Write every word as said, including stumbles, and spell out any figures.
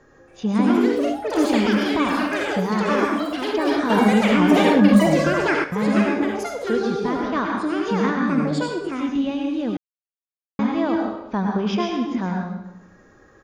请按右下频道，请按账号及财政等，按索取发票，请按五 C D N 业务，按六返回上一层。